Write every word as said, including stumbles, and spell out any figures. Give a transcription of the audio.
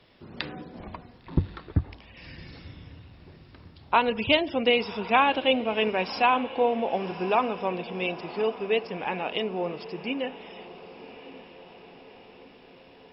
Aan het begin van deze vergadering, waarin wij samenkomen om de belangen van de gemeente Gulpen-Wittem en haar inwoners te dienen,